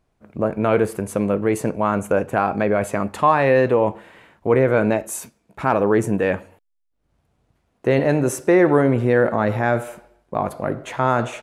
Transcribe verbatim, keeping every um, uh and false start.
noticed in some of the recent ones that uh, maybe I sound tired or whatever, and that's part of the reason there. Then in the spare room here I have, well, it's my charge